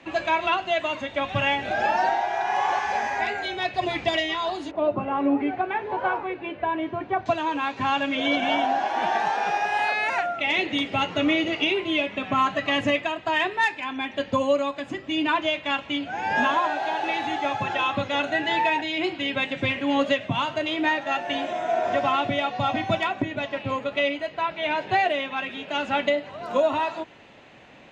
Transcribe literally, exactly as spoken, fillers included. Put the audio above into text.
कर ला दे बस चुप रह कहती मैं कम्यूटर आ उसको बुला लूंगी कमेंट तो कोई कीता नहीं तू चप्पला ना खा लवी कहती बदतमीज इडियट बात कैसे करता है मैं क्या मिनट दो रोक सीधी ना जे करती ना करनी सी जो पंजाब कर देंदी कहती हिंदी विच पेंडुओं से बात नहीं मैं करती जवाब आपा भी पंजाबी विच ठोक के ही दिता कि तेरे वर्गी तां साडे गोहा